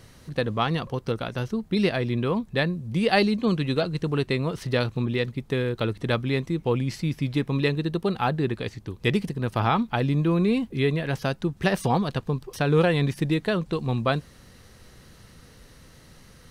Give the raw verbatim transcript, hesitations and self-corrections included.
Kita ada banyak portal kat atas tu. Pilih iLindung, dan di iLindung tu juga kita boleh tengok sejarah pembelian kita. Kalau kita dah beli nanti, polisi sijil pembelian kita tu pun ada dekat situ. Jadi kita kena faham iLindung ni ianya adalah satu platform ataupun saluran yang disediakan untuk membantu